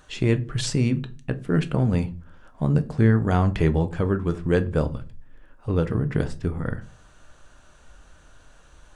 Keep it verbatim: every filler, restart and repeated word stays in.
she had perceived, at first only, on the clear round table covered with red velvet, a letter addressed to her.